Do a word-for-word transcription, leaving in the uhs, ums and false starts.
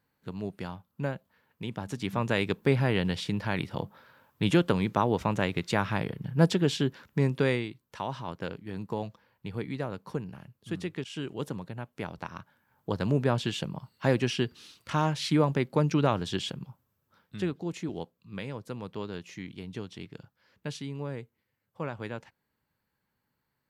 个目标，那你把自己放在一个被害人的心态里头，你就等于把我放在一个加害人了。那这个是面对讨好的员工你会遇到的困难，所以这个是我怎么跟他表达我的目标是什么，还有就是他希望被关注到的是什么。这个过去我没有这么多的去研究这个，那是因为后来回到台